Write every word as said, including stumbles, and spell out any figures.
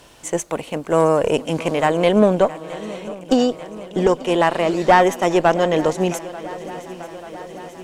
por ejemplo, en general en el mundo, y lo que la realidad está llevando en el dos mil